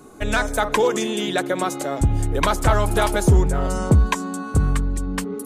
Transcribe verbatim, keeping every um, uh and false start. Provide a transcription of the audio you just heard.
And act accordingly like a master, a master of their persona.